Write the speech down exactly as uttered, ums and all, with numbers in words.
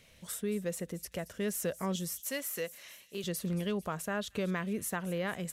poursuivre cette éducatrice en justice. Et je soulignerai au passage que Marie Sarléa